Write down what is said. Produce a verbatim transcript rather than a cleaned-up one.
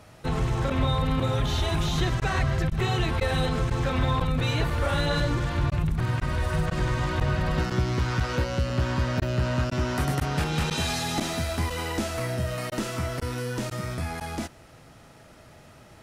Come on, move, shift, shift back to good again. Come on, be a friend.